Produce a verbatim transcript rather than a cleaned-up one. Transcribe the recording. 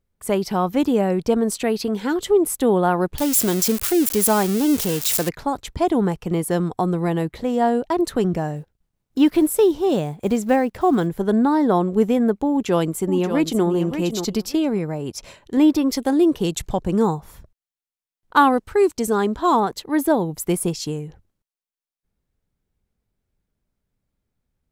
eight R video demonstrating how to install our replacement improved design linkage for the clutch pedal mechanism on the Renault Clio and Twingo. You can see here it is very common for the nylon within the ball joints in the original linkage to deteriorate, leading to the linkage popping off. Our approved design part resolves this issue.